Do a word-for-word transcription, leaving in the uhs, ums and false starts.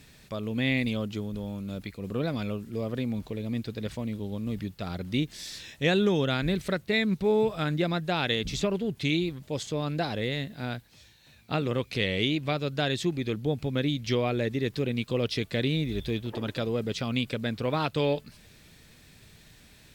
Pallomeni oggi ha avuto un piccolo problema, lo, lo avremo in collegamento telefonico con noi più tardi. E allora nel frattempo andiamo a dare, ci sono tutti? Posso andare? Eh, allora ok, vado a dare subito il buon pomeriggio al direttore Nicolò Ceccarini, direttore di Tutto Mercato Web. Ciao Nick, ben trovato.